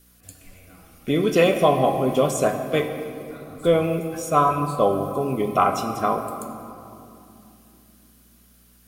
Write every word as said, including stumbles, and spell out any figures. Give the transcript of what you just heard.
表姐放學去咗石壁羌山道公園打韆鞦。